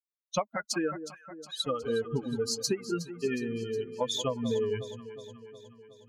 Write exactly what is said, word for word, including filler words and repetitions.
topkarakterer så, øh, på universitetet, øh, og som øh,